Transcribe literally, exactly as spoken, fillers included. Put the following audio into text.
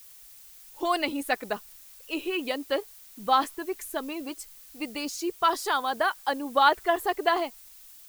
ਹੋ ਨਹੀਂ ਸਕਦਾ! ਇਹ ਯੰਤਰ ਵਾਸਤਵਿਕ ਸਮੇਂ ਵਿੱਚ ਵਿਦੇਸੀ ਭਾਸ਼ਾਵਾਂ ਦਾ ਅਨੁਵਾਦ ਕਰ ਸਕਦਾ ਹੈ?